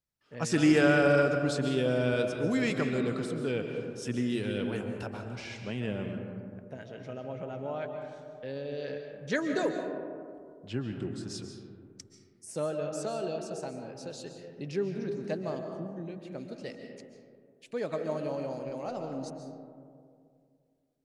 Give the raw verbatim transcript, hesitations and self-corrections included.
Ah, c'est les. Euh, attends un peu, c'est les. Euh, oui, oui, comme le, le costume de. C'est les. Euh, ouais, tabarnouche. Ben. Euh... Attends, je, je vais l'avoir, je vais l'avoir. Euh, Gerudo. Gerudo, c'est ça. Ça, là, ça, là, ça, ça me. Ça, les Gerudo, je les trouve tellement cool, là. Puis comme toutes les. Je sais pas, ils ont, ils ont, ils ont, ils ont l'air d'avoir une.